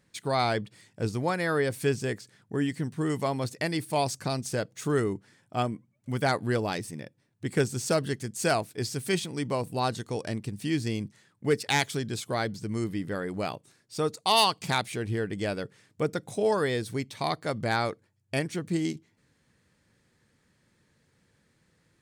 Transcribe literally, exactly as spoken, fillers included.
described as the one area of physics where you can prove almost any false concept true um, without realizing it, because the subject itself is sufficiently both logical and confusing, which actually describes the movie very well. So it's all captured here together. But the core is we talk about entropy